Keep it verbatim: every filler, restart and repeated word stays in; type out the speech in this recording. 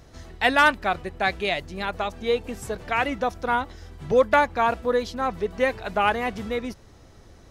ਐਲਾਨ ਕਰ ਦਿੱਤਾ ਗਿਆ। जी हाँ, दस दिए कि सरकारी दफ्तर, बोर्डा, कारपोरेशनां, विद्यक अदारियां जिन्ने भी